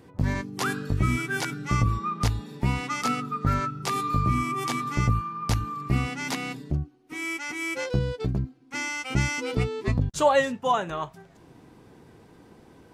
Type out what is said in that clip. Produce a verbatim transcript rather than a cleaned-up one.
So ayun po ano,